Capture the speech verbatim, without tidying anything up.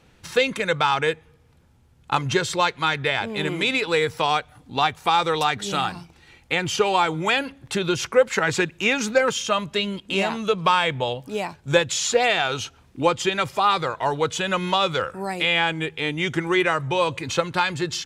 Thinking about it, I'm just like my dad. Mm. And immediately I thought, like father, like son. Yeah. And so I went to the scripture. I said, is there something yeah. in the Bible yeah. that says what's in a father or what's in a mother? Right. And, and you can read our book, and sometimes it's